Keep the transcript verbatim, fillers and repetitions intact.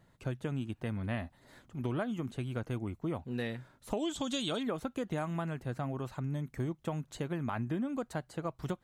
결정이기 때문에 좀 논란이 좀 제기가 되고 있고요. 네. 서울 소재 열여섯 개 대학만을 대상으로 삼는 교육 정책을 만드는 것 자체가 부적